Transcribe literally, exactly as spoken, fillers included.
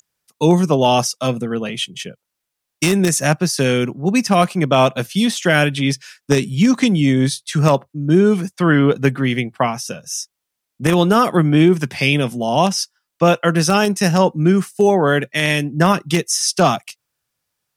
over the loss of the relationship. In this episode, we'll be talking about a few strategies that you can use to help move through the grieving process. They will not remove the pain of loss, but are designed to help move forward and not get stuck.